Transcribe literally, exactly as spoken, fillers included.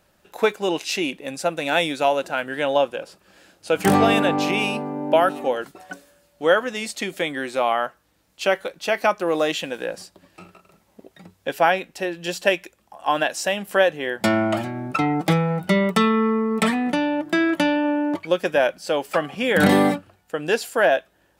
Quick little cheat and something I use all the time. You're going to love this. So if you're playing a G bar chord, wherever these two fingers are, check check out the relation of this. If I t just take on that same fret here, look at that. So from here, from this fret,